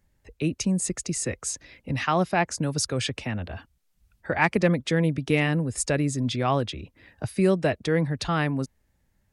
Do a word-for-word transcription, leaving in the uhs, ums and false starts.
eighteen sixty-six, in Halifax, Nova Scotia, Canada. Her academic journey began with studies in geology, a field that during her time was